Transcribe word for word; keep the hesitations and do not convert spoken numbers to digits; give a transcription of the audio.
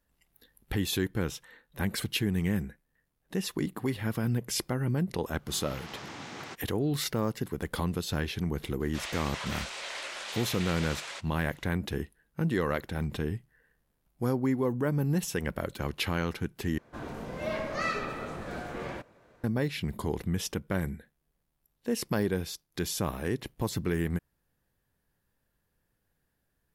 Pea Supers, thanks for tuning in. This week we have an experimental episode. It all started with a conversation with Louise Gardner, also known as my act auntie and your act auntie, where we were reminiscing about our childhood T V animation called Mister Ben. This made us decide, possibly